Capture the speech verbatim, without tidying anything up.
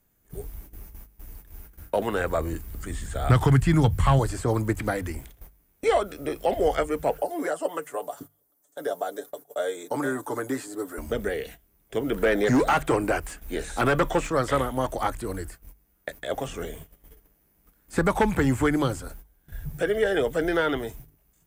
Omo na eba be precisa. Na committee no power to say omo beti by den. Yeah, omo every power. Omo we are so much rubber. And they about omo the recommendations be very. Be Tom the brain. You act on that. Yes. And I be costro and sana Marco act on it. E costro. Se be company for any man sir. Pedi me any open na me.